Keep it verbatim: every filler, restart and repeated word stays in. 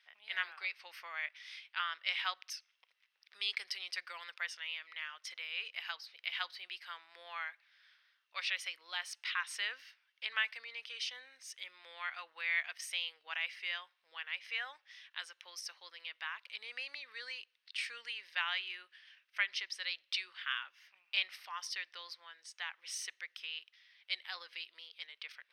yeah. and I'm grateful for it. Um, it helped me continue to grow in the person I am now today. It helps me. It helps me become more, or should I say, less passive in my communications, and more aware of saying what I feel when I feel, as opposed to holding it back. And it made me really, truly value friendships that I do have, and foster those ones that reciprocate and elevate me in a different